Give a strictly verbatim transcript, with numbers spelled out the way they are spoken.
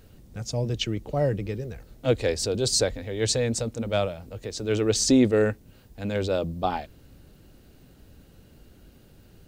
That's all that you're required to get in there. Okay, so just a second here. You're saying something about a, okay, so there's a receiver and there's a byte.